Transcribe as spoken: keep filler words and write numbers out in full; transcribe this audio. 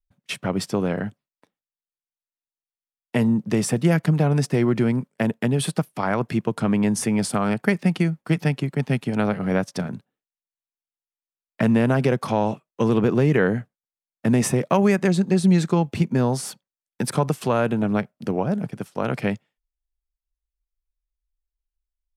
She's probably still there. And they said, yeah, come down on this day. We're doing, and, and it was just a file of people coming in, singing a song. Like, great, thank you. Great, thank you. Great, thank you. And I was like, okay, that's done. And then I get a call a little bit later and they say, oh, yeah, there's a, there's a musical, Pete Mills. It's called The Flood. And I'm like, the what? Okay, The Flood. Okay.